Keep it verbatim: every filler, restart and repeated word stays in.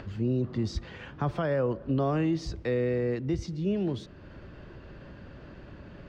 ouvintes. Rafael, nós é, decidimos